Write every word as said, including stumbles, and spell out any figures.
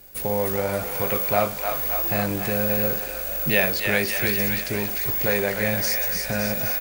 for uh, for the club, and uh, yeah, it's a great feeling to, to play it against uh,